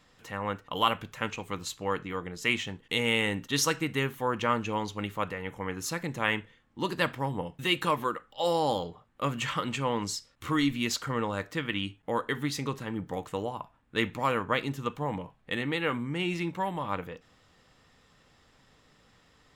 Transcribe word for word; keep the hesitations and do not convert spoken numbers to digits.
talent, a lot of potential for the sport, the organization. And just like they did for Jon Jones when he fought Daniel Cormier the second time, look at that promo. They covered all of Jon Jones' previous criminal activity, or every single time he broke the law. They brought it right into the promo, and it made an amazing promo out of it.